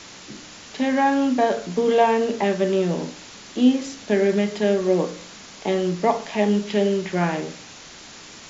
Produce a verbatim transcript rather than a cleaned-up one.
Terang Bulan Avenue, East Perimeter Road and Brockhampton Drive.